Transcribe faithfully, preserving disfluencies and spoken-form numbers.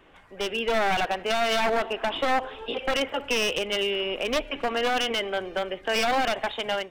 debido a la cantidad de agua que cayó, y es por eso que en el en este comedor en, en donde estoy ahora, en calle noventa